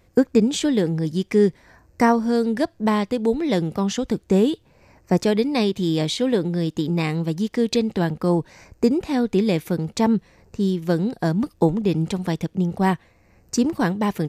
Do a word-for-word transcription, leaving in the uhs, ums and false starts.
ước tính số lượng người di cư cao hơn gấp ba tới bốn lần con số thực tế. Và cho đến nay thì số lượng người tị nạn và di cư trên toàn cầu tính theo tỷ lệ phần trăm thì vẫn ở mức ổn định trong vài thập niên qua, chiếm khoảng ba phần